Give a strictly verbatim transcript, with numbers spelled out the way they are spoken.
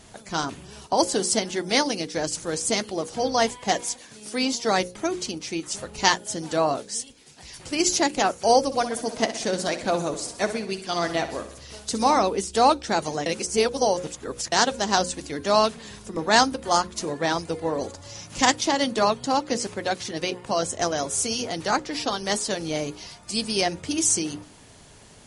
dot com. Also, send your mailing address for a sample of Whole Life Pets freeze-dried protein treats for cats and dogs. Please check out all the wonderful pet shows I co-host every week on our network. Tomorrow is Dog Travel. Out of the house with your dog from around the block to around the world. Cat Chat and Dog Talk is a production of Eight Paws L L C and Doctor Sean Messonnier, D V M P C,